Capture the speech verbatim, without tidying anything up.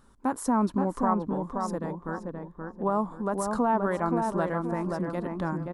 That sounds more that probable, sounds more probable, said Egbert. Said Egbert. Well, let's well, collaborate let's on collaborate this letter of thanks and get it done.